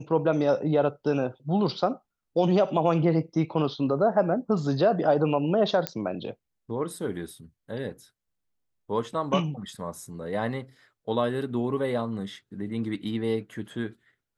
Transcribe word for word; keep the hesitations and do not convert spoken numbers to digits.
problem yarattığını bulursan onu yapmaman gerektiği konusunda da hemen hızlıca bir aydınlanma yaşarsın bence. Doğru söylüyorsun. Evet. Bu açıdan bakmamıştım aslında. Yani olayları doğru ve yanlış, dediğin gibi iyi ve kötü